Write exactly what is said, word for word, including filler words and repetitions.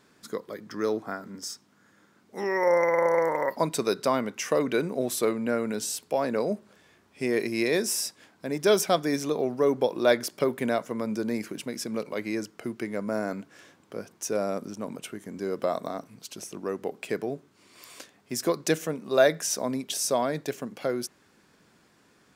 It's got like drill hands. Onto the Dimetrodon, also known as Spinal. Here he is. And he does have these little robot legs poking out from underneath, which makes him look like he is pooping a man. But uh, there's not much we can do about that. It's just the robot kibble. He's got different legs on each side, different poses.